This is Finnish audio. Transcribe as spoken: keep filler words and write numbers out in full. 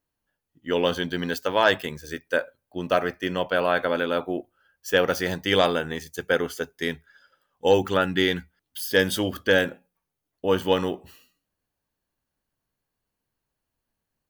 jolloin syntyi Minnesota Vikings, ja sitten kun tarvittiin nopealla aikavälillä joku seura siihen tilalle, niin sitten se perustettiin Oaklandiin. Sen suhteen olisi voinut